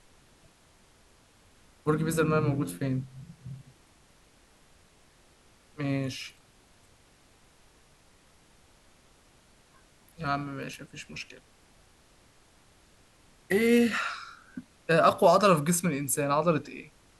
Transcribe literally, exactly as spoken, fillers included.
برج بيزا المائل موجود فين؟ ماشي. يا عم ماشي، مفيش مشكلة. ايه. آه، اقوى عضلة في جسم الانسان عضلة ايه؟